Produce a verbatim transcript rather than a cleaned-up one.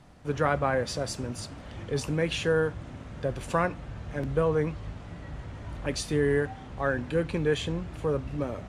The drive-by assessments is to make sure that the front and building exterior are in good condition for the uh,